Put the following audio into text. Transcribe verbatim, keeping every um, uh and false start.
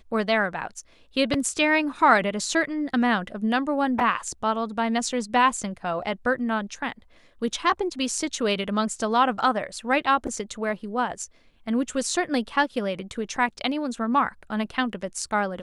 or thereabouts. He had been staring hard at a certain amount of number one Bass bottled by Messrs Bass and Co. at Burton-on-Trent, which happened to be situated amongst a lot of others right opposite to where he was, and which was certainly calculated to attract anyone's remark on account of its scarlet